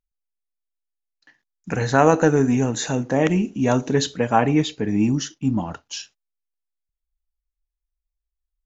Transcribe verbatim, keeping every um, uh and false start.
Resava cada dia el salteri i altres pregàries per vius i morts.